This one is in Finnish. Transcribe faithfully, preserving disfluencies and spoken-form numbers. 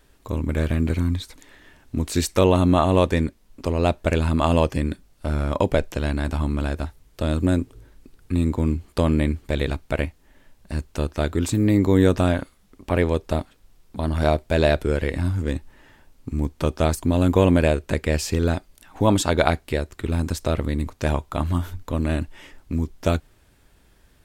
kolme D-renderoinnista. Mutta siis tollahan mä aloitin, tuolla läppärillähän mä aloitin öö, opettelemaan näitä hommeleita. Toi on semmoinen niin kuin tonnin peliläppäri. Että tota, kyllä siinä niin kuin jotain pari vuotta vanhoja pelejä pyörii ihan hyvin. Mutta tota, kun mä aloin kolme D:tä tekemään sillä, huomasin aika äkkiä, että kyllähän tässä tarvii niin kuin tehokkaamman koneen. Mutta